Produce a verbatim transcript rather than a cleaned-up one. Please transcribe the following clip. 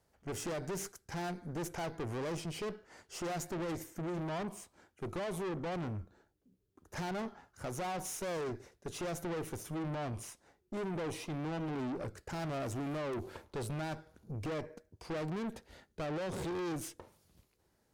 If she had this time, this type of relationship, she has to wait three months. For Gazer Rabbanan, Tana, Chazal say that she has to wait for three months, even though she normally, a Tana, as we know, does not get pregnant. The halacha is